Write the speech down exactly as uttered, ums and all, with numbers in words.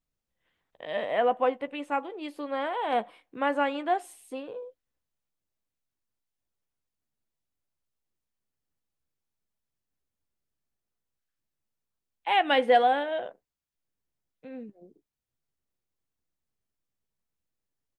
É, ela pode ter pensado nisso, né? Mas ainda assim. É, mas ela. Uhum.